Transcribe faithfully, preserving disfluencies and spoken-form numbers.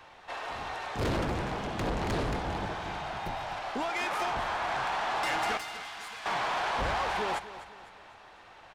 Looking for...